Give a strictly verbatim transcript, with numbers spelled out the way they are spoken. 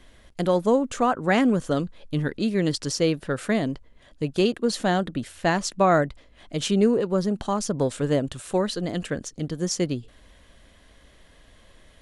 And although Trot ran with them in her eagerness to save her friend, the gate was found to be fast barred, and she knew it was impossible for them to force an entrance into the city.